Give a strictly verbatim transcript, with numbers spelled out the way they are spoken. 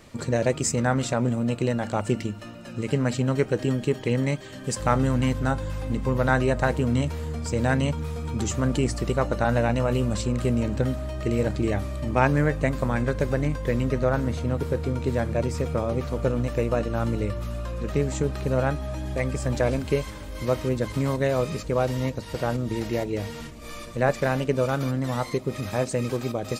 मुख्यधारा की सेना में शामिल होने के लिए नाकाफी थी, लेकिन मशीनों के प्रति उनके प्रेम ने इस काम में उन्हें इतना निपुण बना दिया था कि उन्हें सेना ने दुश्मन की स्थिति का पता लगाने वाली मशीन के नियंत्रण के लिए रख लिया। बाद में वे टैंक कमांडर तक बने। ट्रेनिंग के दौरान मशीनों के प्रति उनकी जानकारी से प्रभावित होकर उन्हें कई बार इनाम मिले। द्वितीय विश्व युद्ध के दौरान टैंक के संचालन के वक्त वे जख्मी हो गए और इसके बाद उन्हें एक अस्पताल में भेज दिया गया। इलाज कराने के दौरान उन्होंने वहाँ पे कुछ घायल सैनिकों की बातें